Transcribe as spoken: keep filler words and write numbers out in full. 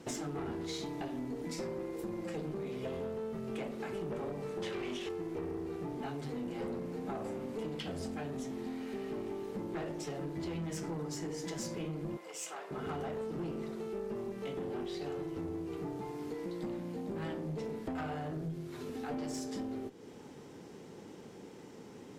so much, and couldn't really get back involved in London again, apart from a few close friends. But um, doing this course has just been, it's like my highlight of the week, in a nutshell. And um, I just